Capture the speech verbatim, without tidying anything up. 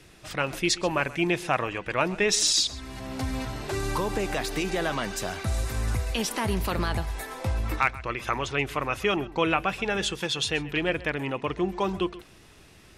Francisco Martínez Arroyo, pero antes... COPE Castilla-La Mancha. Estar informado. Actualizamos la información con la página de sucesos en primer término, porque un conductor